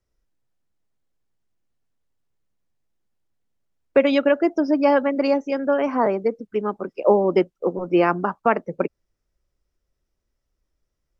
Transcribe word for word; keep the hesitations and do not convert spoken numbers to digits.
Pero yo creo que entonces ya vendría siendo dejadez de tu prima porque, o de, o de ambas partes, porque